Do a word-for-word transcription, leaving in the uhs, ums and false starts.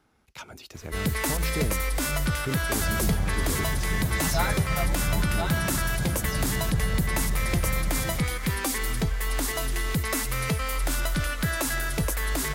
Kann man sich das ja gar nicht vorstellen. Fünf oder sieben Tage.